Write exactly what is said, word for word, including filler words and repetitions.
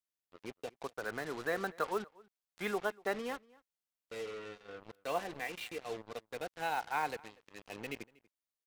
بيبدا بكورس الماني. وزي ما انت قلت في لغات تانية مستواها المعيشي او مرتباتها اعلى من الالماني بكتير.